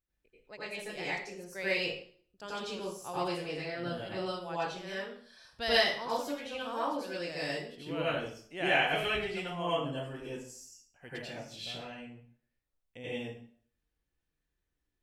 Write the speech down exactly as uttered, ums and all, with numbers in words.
like, like I said, the acting is great. Don, Don Cheadle's always amazing. I love I love watching him. But, but also Regina Hall was really good. She was. Yeah, yeah, I feel like Regina Hall never gets her chance to shine. And